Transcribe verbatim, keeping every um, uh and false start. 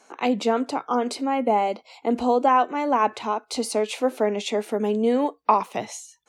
I jumped onto my bed and pulled out my laptop to search for furniture for my new office.